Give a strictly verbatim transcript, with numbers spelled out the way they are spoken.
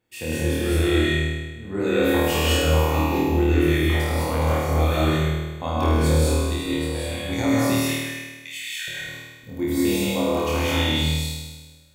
is really, really a function of how people really view content or lifetime value on doing social activities. We haven't seen, we've seen a lot of the Chinese